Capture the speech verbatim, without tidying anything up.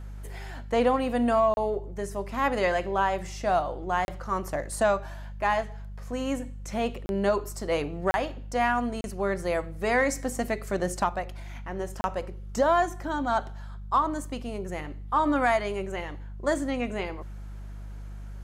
They don't even know this vocabulary, like live show, live concert. So guys, please take notes today. Write down these words. They are very specific for this topic, and this topic does come up on the speaking exam, on the writing exam, listening exam.